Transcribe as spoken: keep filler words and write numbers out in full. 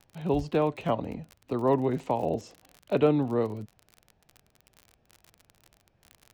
Hillsdale County, the roadway follows Edon Road.